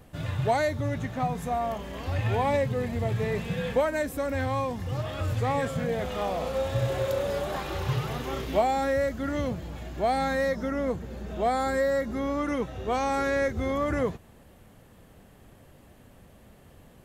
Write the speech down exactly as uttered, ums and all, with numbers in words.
वाहेगुरु जी खालसा वाहेगुरु जी फतेह बोले सोने हो सत श्री अकाल वाहेगुरु वाहेगुरु वाहेगुरु वाहेगुरु